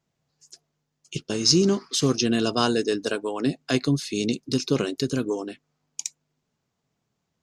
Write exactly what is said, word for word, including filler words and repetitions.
Il paesino sorge nella valle del Dragone ai confini del torrente Dragone.